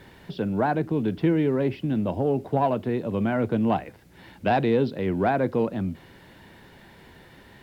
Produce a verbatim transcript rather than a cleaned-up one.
and radical deterioration in the whole quality of American life. That is a radical